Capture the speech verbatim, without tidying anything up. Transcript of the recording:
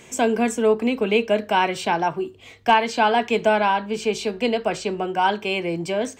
संघर्ष रोकने को लेकर कार्यशाला हुई। कार्यशाला के दौरान विशेषज्ञ ने पश्चिम बंगाल के रेंजर्स